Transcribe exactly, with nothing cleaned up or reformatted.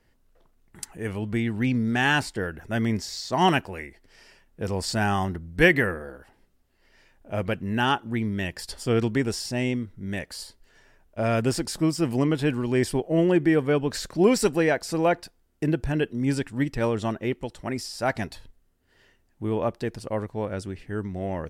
It'll be remastered. That means sonically it'll sound bigger, uh, but not remixed. So it'll be the same mix. Uh, this exclusive limited release will only be available exclusively at select independent music retailers on April twenty-second. We will update this article as we hear more.